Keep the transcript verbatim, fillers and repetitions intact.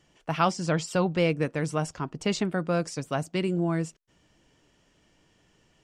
The houses are so big that there's less competition for books. There's less bidding wars.